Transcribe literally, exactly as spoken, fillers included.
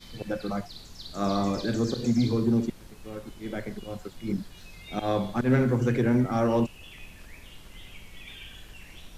for that product. Uh, there was a T V whole Nokia way back in twenty fifteen. Uh, Anirban and Professor Kiran are also